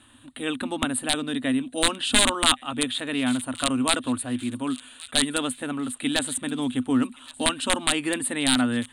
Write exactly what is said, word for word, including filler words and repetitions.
കേൾക്കുമ്പോൾ മനസ്സിലാകുന്ന ഒരു കാര്യം, ഓൺഷോറുള്ള അപേക്ഷകരെയാണ് സർക്കാർ ഒരുപാട് പ്രോത്സാഹിപ്പിക്കുന്നത്. ഇപ്പോൾ കഴിഞ്ഞ ദിവസത്തെ നമ്മളുടെ സ്കിൽ അസസ്മെൻറ്റ് നോക്കിയപ്പോഴും ഓൺഷോർ മൈഗ്രൻസിനെയാണത്